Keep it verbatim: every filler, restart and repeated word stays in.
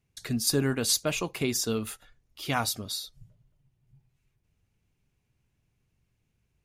is considered a special case of chiasmus.